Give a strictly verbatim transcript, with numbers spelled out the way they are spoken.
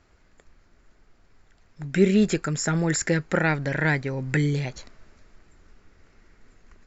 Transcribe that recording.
уберите комсомольская правда радио блядь